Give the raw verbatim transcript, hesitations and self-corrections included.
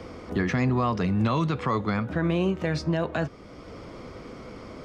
They're trained well, they know the program. For me, there's no other